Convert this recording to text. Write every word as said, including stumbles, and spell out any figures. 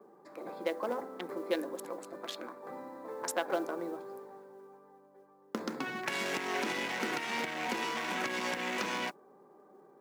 Elegir el color en función de vuestro gusto personal. Hasta pronto, amigos.